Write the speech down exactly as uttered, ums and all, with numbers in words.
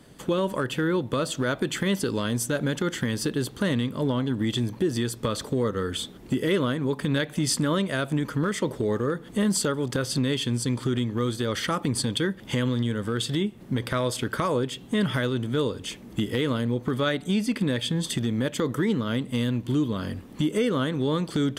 twelve arterial bus rapid transit lines that Metro Transit is planning along the region's busiest bus corridors. The A-Line will connect the Snelling Avenue Commercial Corridor and several destinations including Rosedale Shopping Center, Hamline University, Macalester College, and Highland Village. The A-Line will provide easy connections to the Metro Green Line and Blue Line. The A-Line will include